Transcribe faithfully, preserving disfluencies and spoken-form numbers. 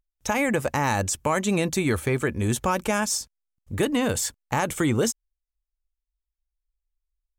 Tired of ads barging into your favorite news podcasts? Good news. Ad-free listening